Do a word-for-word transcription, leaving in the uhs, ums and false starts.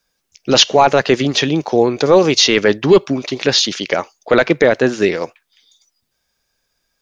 La squadra che vince l'incontro riceve due punti in classifica, quella che perde zero.